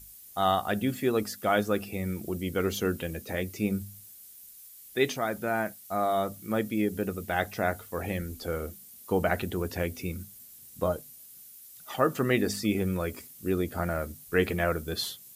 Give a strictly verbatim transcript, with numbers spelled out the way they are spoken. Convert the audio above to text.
Uh, I do feel like guys like him would be better served in a tag team. They tried that. Uh, might be a bit of a backtrack for him to go back into a tag team, but hard for me to see him like really kind of breaking out of this